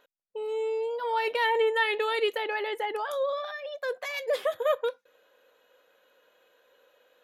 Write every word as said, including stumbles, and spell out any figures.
อืม โอ๊ย แก ดีใจด้วย ดีใจด้วย ดีใจด้วย โอ๊ย ตื่นเต้น